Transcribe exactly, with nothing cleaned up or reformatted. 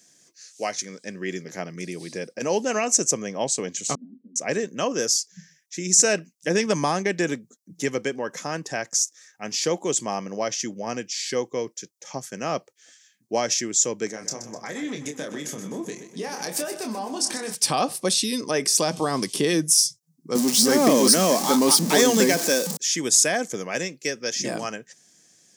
watching and reading the kind of media we did. And Old Man Ron said something also interesting. Oh. I didn't know this. She he said, I think the manga did a, give a bit more context on Shoko's mom and why she wanted Shoko to toughen up, why she was so big on toughen up. I didn't even get that read from the movie. Yeah, I feel like the mom was kind of tough, but she didn't like slap around the kids. Which is no, like the most, no. The most important I only thing. got that she was sad for them. I didn't get that she yeah. wanted.